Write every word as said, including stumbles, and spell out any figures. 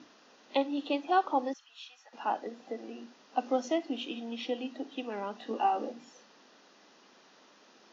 And he can tell common species apart instantly, a process which initially took him around two hours.